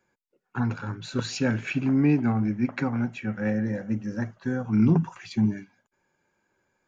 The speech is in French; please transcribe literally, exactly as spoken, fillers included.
Un drame social filmé dans des décors naturels et avec des acteurs non professionnels.